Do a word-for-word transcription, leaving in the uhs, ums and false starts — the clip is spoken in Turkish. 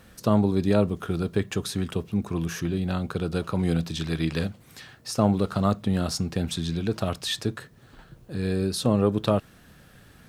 İstanbul ve Diyarbakır'da pek çok sivil toplum kuruluşuyla, yine Ankara'da kamu yöneticileriyle, İstanbul'da kanaat dünyasının temsilcileriyle tartıştık. Ee, sonra bu tartışma